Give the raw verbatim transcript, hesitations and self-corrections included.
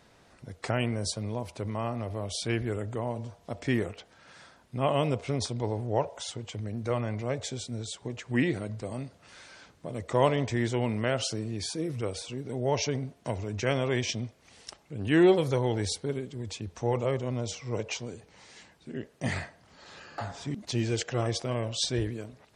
The kindness and love to man of our Saviour God appeared, not on the principle of works which have been done in righteousness, which we had done, but according to his own mercy he saved us through the washing of regeneration, renewal of the Holy Spirit, which he poured out on us richly through, through Jesus Christ our Saviour,